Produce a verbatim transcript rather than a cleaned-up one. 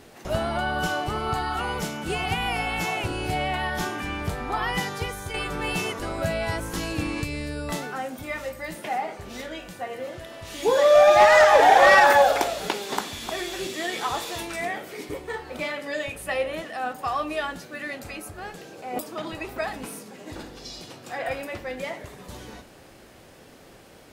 Again, I'm really excited. Uh, follow me on Twitter and Facebook, and we'll totally be friends. Are, are you my friend yet?